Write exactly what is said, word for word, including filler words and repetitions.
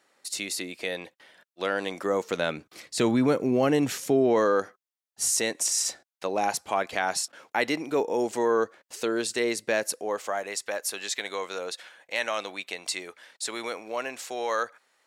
too, so you can learn and grow for them. So we went one in four since the last podcast. I didn't go over Thursday's bets or Friday's bets, so just going to go over those, and on the weekend too. So we went one in four